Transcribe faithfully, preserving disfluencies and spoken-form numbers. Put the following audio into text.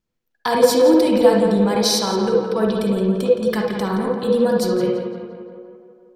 Ha ricevuto i gradi di maresciallo, poi di tenente, di capitano e di maggiore.